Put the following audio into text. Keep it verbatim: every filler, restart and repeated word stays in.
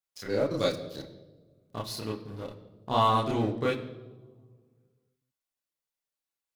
Absolutno, da. A drugo koje